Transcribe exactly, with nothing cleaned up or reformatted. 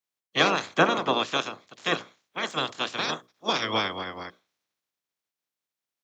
יאללה, תן לנו בראש, יושר, תתחיל. מה הזמן אותך שבוע? וואי וואי וואי וואי